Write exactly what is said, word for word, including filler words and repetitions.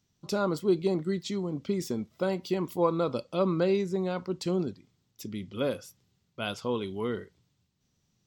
Time as we again greet you in peace and thank him for another amazing opportunity to be blessed by his holy word.